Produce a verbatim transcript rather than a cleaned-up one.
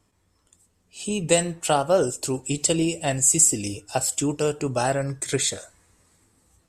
He then travelled through Italy and Sicily as tutor to Baron Krischer.